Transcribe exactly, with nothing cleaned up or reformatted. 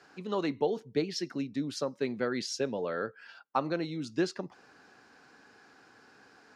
even though they both basically do something very similar, I'm going to use this component